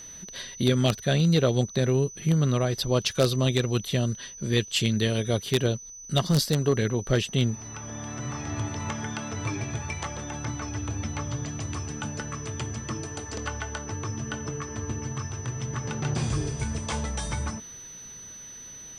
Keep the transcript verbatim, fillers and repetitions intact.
եւ մարդկային իրավունքներու Human Rights Watch կազմակերպության վերջին դեղեկագիրը նախանցում լուրերով փաշտին